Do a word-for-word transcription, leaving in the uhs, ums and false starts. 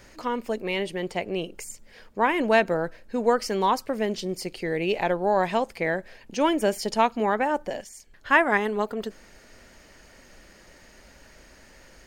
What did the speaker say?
conflict management techniques. Ryan Weber, who works in loss prevention security at Aurora Healthcare, joins us to talk more about this. Hi, Ryan. Welcome to...